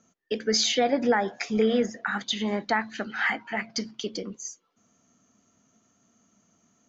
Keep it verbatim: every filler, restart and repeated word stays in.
It was shredded like lace after an attack from hyperactive kittens.